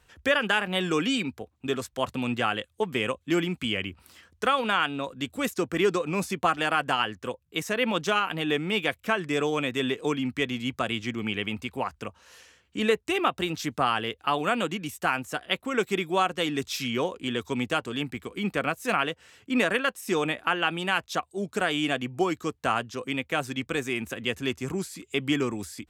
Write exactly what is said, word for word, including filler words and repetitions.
per andare nell'Olimpo dello sport mondiale, ovvero le Olimpiadi. Tra un anno di questo periodo non si parlerà d'altro e saremo già nel mega calderone delle Olimpiadi di Parigi duemilaventiquattro. Il tema principale a un anno di distanza è quello che riguarda il C I O, il Comitato Olimpico Internazionale, in relazione alla minaccia ucraina di boicottaggio in caso di presenza di atleti russi e bielorussi